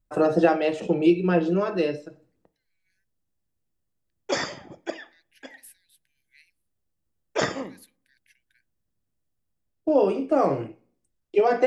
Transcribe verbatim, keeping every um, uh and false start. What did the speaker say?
A França já mexe comigo, imagina uma dessa. Pô, então, eu até